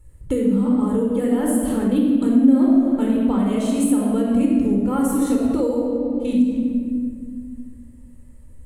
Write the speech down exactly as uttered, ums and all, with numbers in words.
तेव्हा आरोग्याला स्थानिक अन्न आणि पाण्याशी संबंधित धोका असू शकतो ही